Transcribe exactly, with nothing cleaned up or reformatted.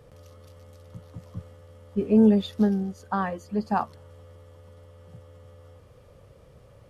The Englishman's eyes lit up.